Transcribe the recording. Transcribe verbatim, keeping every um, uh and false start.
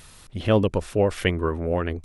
He held up a forefinger of warning.